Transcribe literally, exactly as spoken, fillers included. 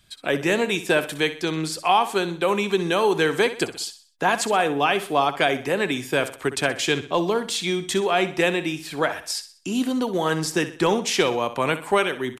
Identity theft victims often don't even know they're victims. That's why LifeLock Identity Theft Protection alerts you to identity threats, even the ones that don't show up on a credit report.